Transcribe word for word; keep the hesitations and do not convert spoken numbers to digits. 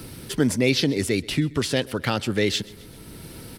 Sportsman's Nation is a two percent for conservation.